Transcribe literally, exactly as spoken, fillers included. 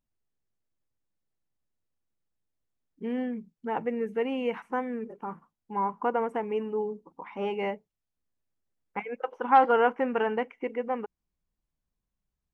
امم لا، بالنسبه لي حسام بتاع- معقده مثلا منه وحاجه. يعني انت بصراحه جربت من براندات كتير جدا.